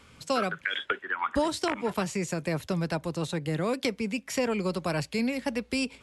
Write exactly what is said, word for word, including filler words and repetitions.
Τώρα, πώς το αποφασίσατε αυτό μετά από τόσο καιρό? Και επειδή ξέρω λίγο το παρασκήνιο, είχατε πει